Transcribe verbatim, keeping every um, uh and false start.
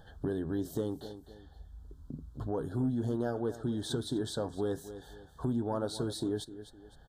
really rethink what who you hang out with, who you associate yourself with, who you want to associate yourself